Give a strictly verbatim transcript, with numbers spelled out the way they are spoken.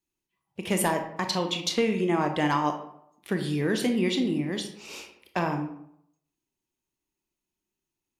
Because I, I told you too, you know, I've done all for years and years and years. Um,